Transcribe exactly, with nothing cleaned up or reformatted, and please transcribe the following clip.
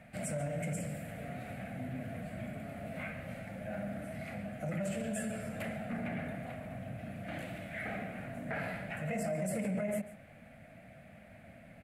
It's uh, interesting. Uh, other questions? Okay, so I guess we can break.